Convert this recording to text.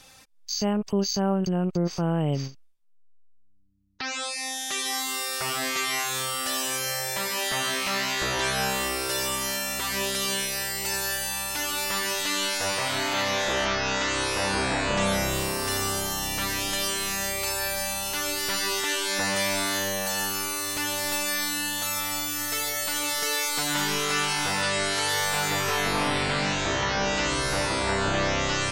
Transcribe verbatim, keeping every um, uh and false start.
Sample sound number five.